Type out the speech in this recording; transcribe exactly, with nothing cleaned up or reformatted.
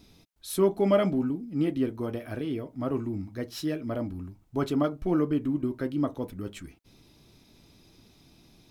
Soko marambulu nie dier gode ariyo marolum gachiel marambulu. Boche mag polo be dudo kagima koth dwa chwe.